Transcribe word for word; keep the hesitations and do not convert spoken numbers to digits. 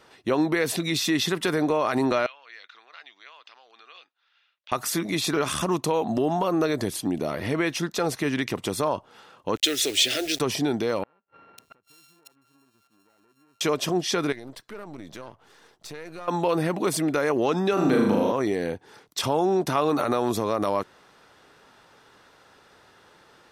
영배 슬기 씨 실업자 된 거 아닌가요? 예, 그런 건 아니고요. 다만 오늘은 박슬기 씨를 하루 더 못 만나게 됐습니다. 해외 출장 스케줄이 겹쳐서 어쩔 수 없이 한 주 더 쉬는데요. 저 청취자들에게는 특별한 분이죠. 제가 한번 해보겠습니다. 예, 원년 멤버 예, 정다은 아나운서가 나와.